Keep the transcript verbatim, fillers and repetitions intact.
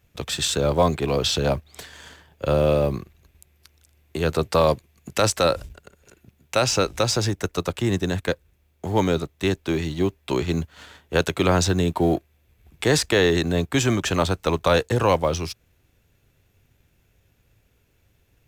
ja vankiloissa. Ja, öö, ja tota, tästä, tässä, tässä sitten tota, kiinnitin ehkä huomiota tiettyihin juttuihin. Ja että kyllähän se niinku keskeinen kysymyksen asettelu tai eroavaisuus